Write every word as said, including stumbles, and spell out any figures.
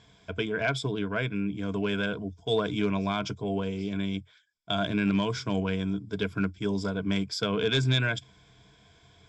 But you're absolutely right. And, you know, the way that it will pull at you in a logical way, in a, uh, in an emotional way, and the, the different appeals that it makes. So it is an interesting